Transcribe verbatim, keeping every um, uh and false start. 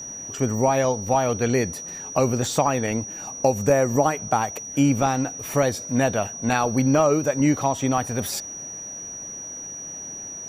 With Real Valladolid over the signing of their right back Ivan Fresneda. Now we know that Newcastle United have